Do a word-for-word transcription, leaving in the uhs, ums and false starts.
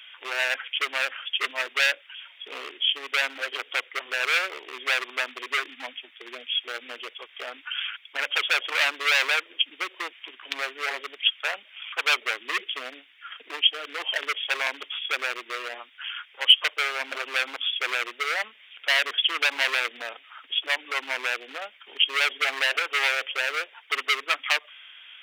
va kemada suvdan najot topganlari o'zlari bilan birga iymon keltirgan kishilar najot topgan. Mana Qasasul Anbiyolar juda ko'p turkumlarga yozilib chiqqan xabarlar, lekin o'sha Nuh alayhissalomning qissalarida ham, boshqa payg'ambarlarning qissalarida ham tarixchi ulamolarni, islom ulamolarini o'sha yozganlari, rivoyatlari bir-biridan farq